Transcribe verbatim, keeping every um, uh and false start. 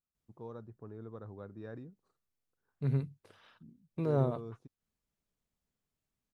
cinco horas disponible para jugar diario. Ujú. No, Pero sí,